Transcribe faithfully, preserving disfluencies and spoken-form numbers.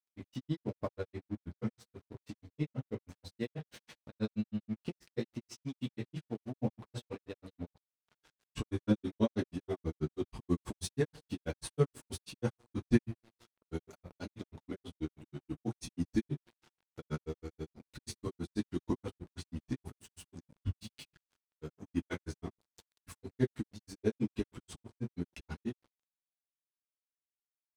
outils pour parler de commerce de proximité, hein, comme essentiel. Euh, qu'est-ce qui a été significatif pour vous, en tout cas sur les derniers mois? Sur les derniers mois, eh bien, euh, notre foncière, qui est la seule foncière cotée euh, à Paris dans le commerce de, de, de proximité, euh, qu'est-ce que c'est que le commerce de proximité? En fait, ce sont des boutiques euh, ou des magasins qui font quelques dizaines ou quelques centaines de mètres carrés